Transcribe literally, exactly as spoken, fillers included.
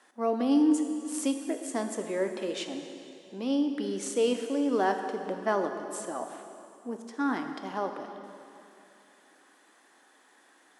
Romaine's secret sense of irritation may be safely left to develop itself with time to help it.